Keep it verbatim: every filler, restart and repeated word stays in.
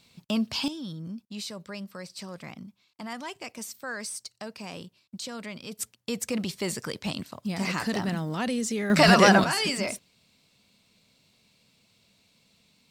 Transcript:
In pain, you shall bring forth children. And I like that because first, okay, children, it's it's going to be physically painful yeah, to have them. It could have been a lot easier. Could have been a lot easier.